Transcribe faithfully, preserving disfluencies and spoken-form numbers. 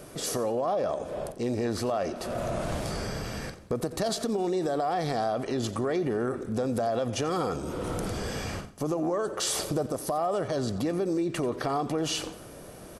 for a while in his light. But the testimony that I have is greater than that of John. For the works that the Father has given me to accomplish,